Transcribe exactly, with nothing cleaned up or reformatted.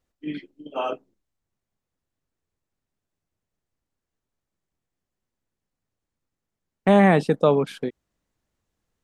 হ্যাঁ হ্যাঁ, সে তো অবশ্যই।